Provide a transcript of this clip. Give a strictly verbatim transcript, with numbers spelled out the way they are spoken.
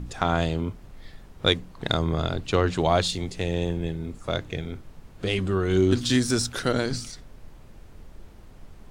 time, like um uh, George Washington and fucking Babe Ruth. Jesus Christ.